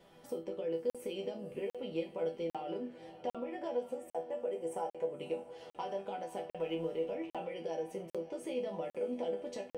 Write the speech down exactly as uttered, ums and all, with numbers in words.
சொத்துக்களுக்கு சேதம் இழப்பு ஏற்படுத்தினாலும் தமிழக அரசு சட்டப்படி விசாரிக்க முடியும். அதற்கான சட்ட வழிமுறைகள் தமிழக அரசின் சொத்து சேதம் மற்றும் தடுப்பு சட்ட